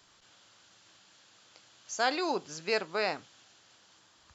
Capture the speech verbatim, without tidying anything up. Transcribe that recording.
салют сбер б